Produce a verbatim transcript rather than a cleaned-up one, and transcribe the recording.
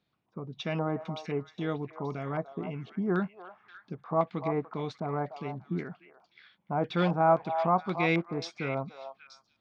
So the generate from stage zero would go directly in here. The propagate goes directly in here. Now it turns out the propagate is the